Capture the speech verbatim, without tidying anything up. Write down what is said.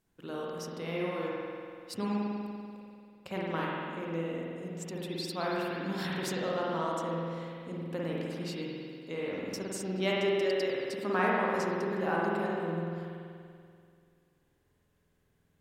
Altså det er jo, hvis nogen kaldte mig en, en stereotyp, så tror jeg, at jeg reducerede ret meget til en banal kliché. Øh, så det er sådan, ja, det, det, det, det for mig, altså det vil jeg aldrig kalde nogen